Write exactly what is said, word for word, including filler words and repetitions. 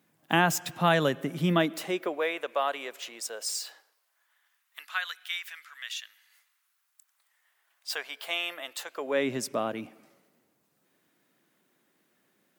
asked Pilate that he might take away the body of Jesus, and Pilate gave him permission. So he came and took away his body.